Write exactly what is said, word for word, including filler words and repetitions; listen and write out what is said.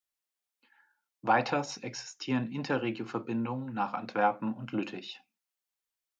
Weiters existieren Interregio-Verbindungen nach Antwerpen und Lüttich.